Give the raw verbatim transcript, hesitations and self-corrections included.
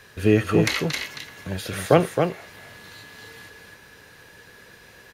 vehicle. There's the front. front.